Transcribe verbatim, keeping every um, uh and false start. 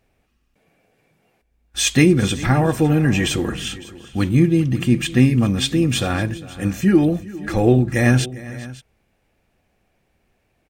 Steam is a powerful energy source. When you need to keep steam on the steam side and fuel, coal, gas,